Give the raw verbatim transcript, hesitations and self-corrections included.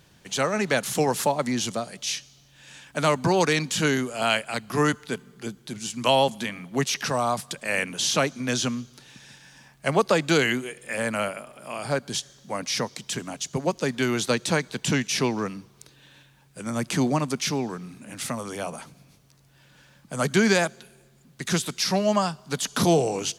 They were only about four or five years of age. And they were brought into a, a group that, that was involved in witchcraft and Satanism. And what they do, and uh, I hope this won't shock you too much, but what they do is they take the two children and then they kill one of the children in front of the other. And they do that because the trauma that's caused